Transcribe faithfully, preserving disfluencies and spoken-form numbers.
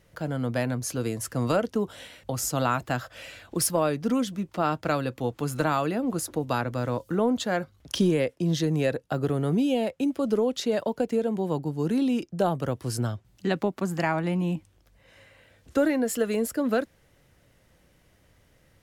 na nobenem slovenskem vrtu, o solatah. V svoji družbi pa prav lepo pozdravljam gospo Barbaro Lončar, ki je inženir agronomije in področje, o katerem bomo govorili, dobro pozna. Lepo pozdravljeni. Torej na slovenskem vrtu